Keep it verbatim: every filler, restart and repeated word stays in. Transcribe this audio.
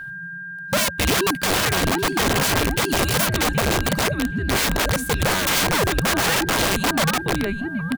వెళ్తున్నాయి.